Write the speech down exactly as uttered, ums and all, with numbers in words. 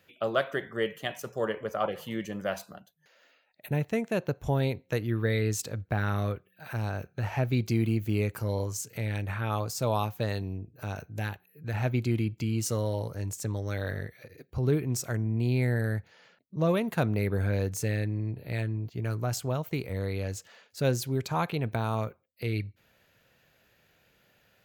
electric grid can't support it without a huge investment. And I think that the point that you raised about uh, the heavy-duty vehicles and how so often uh, that the heavy-duty diesel and similar pollutants are near low-income neighborhoods and and you know less wealthy areas. So as we're talking about a